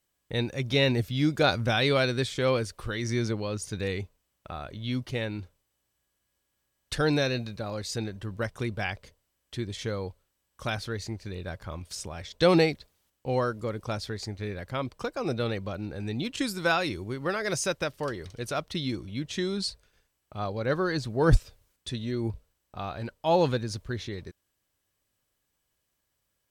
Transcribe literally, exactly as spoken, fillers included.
And again, if you got value out of this show, as crazy as it was today, uh, you can turn that into dollars, send it directly back to the show, classracingtoday.com slash donate, or go to classracingtoday dot com, click on the donate button, and then you choose the value. We, we're not going to set that for you. It's up to you. You choose uh, whatever is worth to you, uh, and all of it is appreciated.